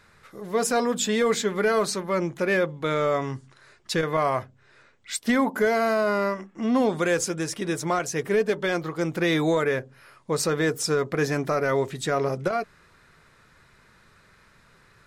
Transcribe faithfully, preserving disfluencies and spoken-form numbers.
Vă salut și eu și vreau să vă întreb uh, ceva. Știu că nu vreți să deschideți mari secrete pentru că în trei ore o să aveți prezentarea oficială, dar